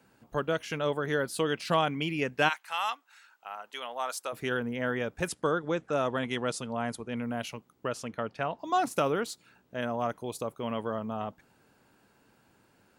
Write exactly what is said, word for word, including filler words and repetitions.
production over here at Sorgatron Media dot com. Uh, doing a lot of stuff here in the area of Pittsburgh with uh, Renegade Wrestling Alliance, with International Wrestling Cartel, amongst others, and a lot of cool stuff going over on uh,